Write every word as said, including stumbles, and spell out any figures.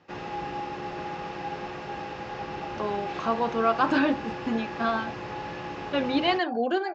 또 가고 돌아가도 할 수 있으니까. 미래는 모르는